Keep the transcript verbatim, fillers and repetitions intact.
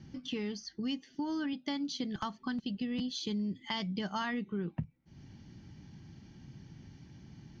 occurs with full retention of configuration at the R group.